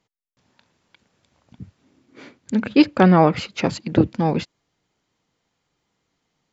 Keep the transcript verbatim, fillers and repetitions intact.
на каких каналах сейчас идут новости?